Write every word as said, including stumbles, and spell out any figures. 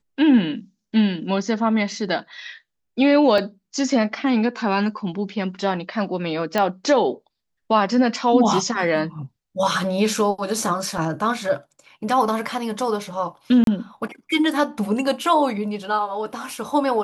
嗯嗯，某些方面是的，因为我之前看一个台湾的恐怖片，不知道你看过没有，叫《咒》，哇，真的超级哇吓人。哇！你一说我就想起来了，当时你知道我当时看那个咒的时候，嗯我就跟着他读那个咒语，你知道吗？我当时后面我